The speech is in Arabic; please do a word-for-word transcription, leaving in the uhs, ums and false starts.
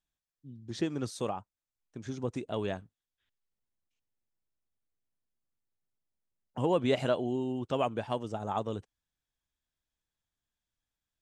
بشيء من السرعه، تمشيش بطيء قوي يعني. هو بيحرق، وطبعا بيحافظ على عضله.